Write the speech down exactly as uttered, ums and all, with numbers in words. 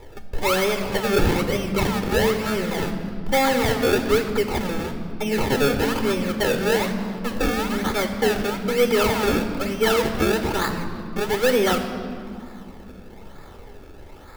video or yo for fun with a video.